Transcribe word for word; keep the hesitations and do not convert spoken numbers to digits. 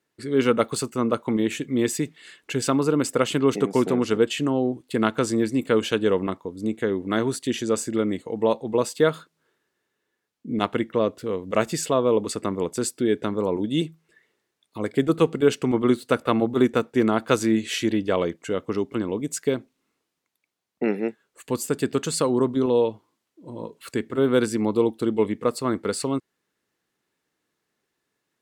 vieš, ako sa to tam tako miesi, čo je samozrejme strašne dôležité kvôli tomu, že väčšinou tie nákazy nevznikajú všade rovnako. Vznikajú v najhustejšie zasídlených obla- oblastiach, napríklad v Bratislave, lebo sa tam veľa cestuje, je tam veľa ľudí, ale keď do toho prídeš tú mobilitu, tak tá mobilita tie nákazy šíri ďalej, čo je akože úplne logické. Mm-hmm. V podstate to, čo sa urobilo v tej prvej verzii modelu, ktorý bol vypracovaný pre Slovensko,